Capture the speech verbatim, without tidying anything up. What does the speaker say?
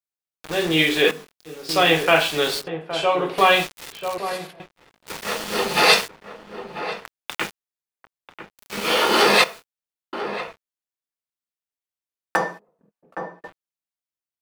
Then use it in the same fashion as shoulder plane. Shoulder plane.